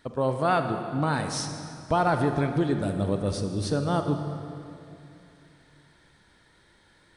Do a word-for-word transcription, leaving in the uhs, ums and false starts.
Aprovado, mas, para haver tranquilidade na votação do Senado,